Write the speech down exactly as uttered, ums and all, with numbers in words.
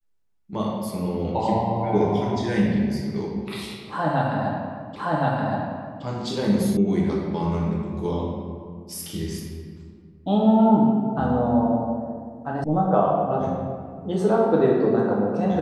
まあ、その、ヒップホップ用語でパンチラインって言うんですけど、はいはいはいはい。はいはいはいはい。パンチラインの総合位ひゃくパーセントなんで僕は好きです。うーん。あの、あれ、もうなんか、ラ、はい。イスラップで言うとなんかもうケンド